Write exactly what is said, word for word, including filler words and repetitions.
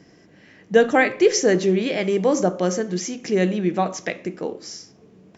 the corrective surgery enables the person to see clearly without spectacles